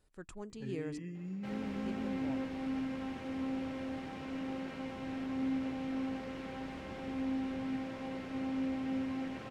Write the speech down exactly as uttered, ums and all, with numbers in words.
For twenty years,